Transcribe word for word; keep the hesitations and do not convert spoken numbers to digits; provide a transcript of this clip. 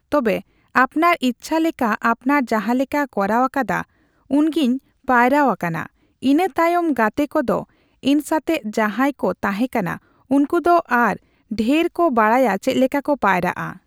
ᱛᱚᱵᱮ ᱟᱯᱱᱟᱨ ᱤᱪᱪᱷᱟᱹ ᱞᱮᱠᱟ ᱟᱯᱱᱟᱨ ᱡᱟᱦᱟᱸᱞᱮᱠᱟ ᱠᱚᱨᱟᱣ ᱟᱠᱟᱫᱟ ᱩᱱᱜᱤᱧ ᱯᱟᱭᱨᱟᱣ ᱟᱠᱟᱱᱟ᱾ ᱤᱱᱟᱹ ᱛᱟᱭᱚᱢ ᱜᱟᱛᱮ ᱠᱚᱫᱚ ᱤᱧ ᱥᱟᱛᱮᱜ ᱡᱟᱦᱟᱸᱭ ᱠᱚ ᱛᱟᱦᱮᱸ ᱠᱟᱱᱟ ᱩᱱᱠᱩ ᱫᱚ ᱟᱨ ᱰᱷᱮᱨ ᱠᱚ ᱵᱟᱲᱟᱭᱟ ᱪᱮᱫᱞᱮᱠᱟ ᱠᱚ ᱯᱟᱭᱨᱟᱜᱼᱟ᱾